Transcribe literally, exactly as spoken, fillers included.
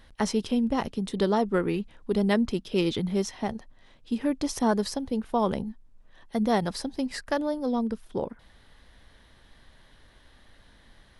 As he came back into the library with an empty cage in his hand, he heard the sound of something falling, and then of something scuttling along the floor.